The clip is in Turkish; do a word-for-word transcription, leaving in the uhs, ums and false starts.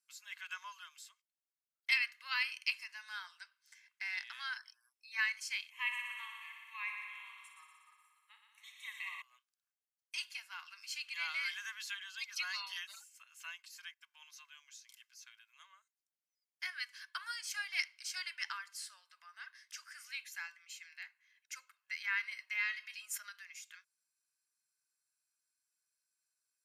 musun? Ek ödeme alıyor musun? Evet, bu ay ek ödeme aldım. Ee, ee... Ama yani şey her zaman almıyorum. Bu ay bir bonus aldım aslında. İlk kez mi aldın? İlk kez aldım. İşe gireli. Ya öyle de bir söylüyorsun ki sanki, sanki sürekli bonus alıyormuşsun gibi söyledin ama. Evet ama şöyle şöyle bir artısı oldu bana. Çok hızlı yükseldim işimde. Çok de, yani değerli bir insana dönüştüm.